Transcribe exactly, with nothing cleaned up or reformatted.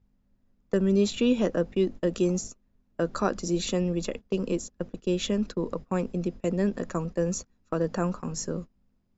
The ministry had appealed against a court decision rejecting its application to appoint independent accountants for the town council.